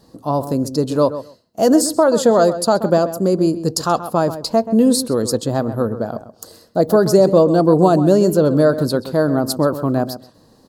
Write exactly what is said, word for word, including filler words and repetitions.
all things digital. And this is part of the show where I talk about maybe the top five tech news stories that you haven't heard about. Like, for example, number one, millions of Americans are carrying around smartphone apps